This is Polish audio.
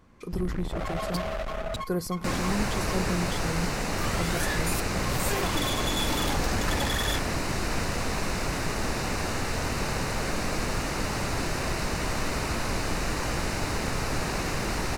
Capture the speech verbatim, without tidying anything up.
odróżnić uczucia, które są wrażeniami czysto organicznymi, od bezpieczeństwa.